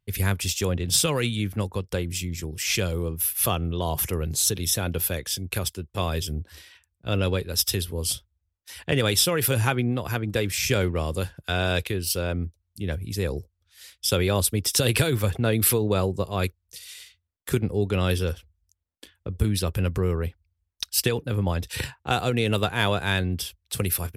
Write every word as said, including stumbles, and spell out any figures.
If you have just joined in, sorry you've not got Dave's usual show of fun, laughter and silly sound effects and custard pies and... Oh, no, wait, that's Tiswas. Anyway, sorry for having not having Dave's show, rather, because, uh, um, you know, he's ill. So he asked me to take over, knowing full well that I couldn't organise a, a booze up in a brewery. Still, never mind. Uh, only another hour and twenty-five